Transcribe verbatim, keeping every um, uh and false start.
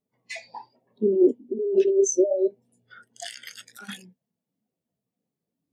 really, really slowly. Um,